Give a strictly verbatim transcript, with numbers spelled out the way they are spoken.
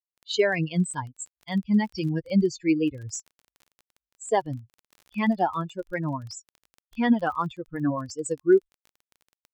sharing insights, and connecting with industry leaders. seven. Canada Entrepreneurs. Canada Entrepreneurs is a group